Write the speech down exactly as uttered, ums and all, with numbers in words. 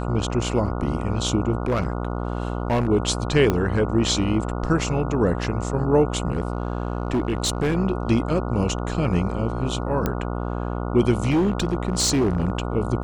Mister Sloppy in a suit of black, on which the tailor had received personal direction from Rokesmith to expend the utmost cunning of his art, with a view to the concealment of the